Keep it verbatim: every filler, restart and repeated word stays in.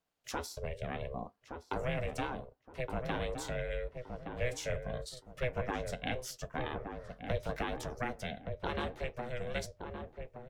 trust the medium anymore. I really don't. People are going to YouTubers, people are going to Instagram, people are going to Reddit. I know people who listen,